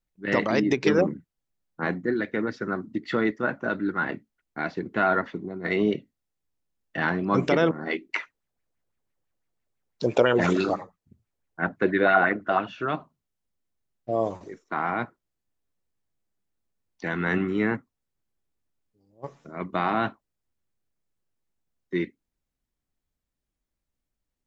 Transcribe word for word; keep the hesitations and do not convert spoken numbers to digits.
طب باقي عد كده. ثم. هعدل لك يا باشا، انا بديك شوية وقت قبل ما اعد عشان تعرف ان انا ايه، يعني انت موجب راجل، معاك. انت راجل ايوه. محترم. هبتدي بقى اعد عشرة، اه. تسعة، تمانية، سبعة، ستة،